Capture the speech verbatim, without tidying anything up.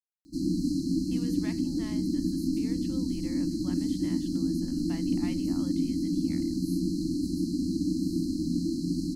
He was recognized as the spiritual leader of Flemish nationalism by the ideology's adherents.